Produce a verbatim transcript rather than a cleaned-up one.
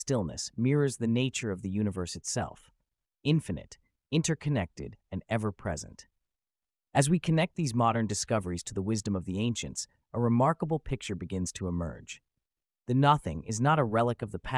stillness mirrors the nature of the universe itself, infinite, interconnected, and ever-present. As we connect these modern discoveries to the wisdom of the ancients, a remarkable picture begins to emerge. The nothing is not a relic of the past.